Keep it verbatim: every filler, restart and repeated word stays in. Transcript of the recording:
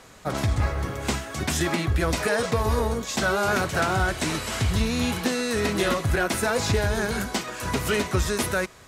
Przybij piątkę, bądź na taki. Nigdy nie odwraca się. Wykorzystaj